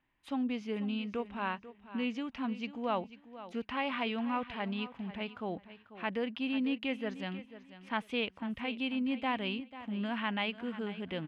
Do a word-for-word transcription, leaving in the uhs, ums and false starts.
संबिजिरनि दफा नैजौ थामजिगुआव जुथाइ हायुं आवथानि खुंथायखौ हादोरगिरिनि गेजेरजों सासे खुंथायगिरिनि दारै खुंनो हानाय गोहो होदों।